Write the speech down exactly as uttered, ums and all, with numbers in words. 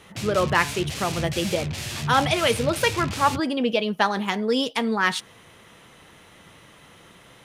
little backstage promo that they did. Um, anyways, it looks like we're probably going to be getting Fallon Henley and Lash